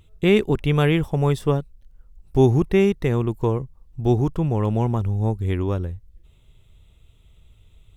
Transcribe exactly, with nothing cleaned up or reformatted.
এই অতিমাৰীৰ সময়ছোৱাত বহুতেই তেওঁলোকৰ বহুতো মৰমৰ মানুহক হেৰুৱালে।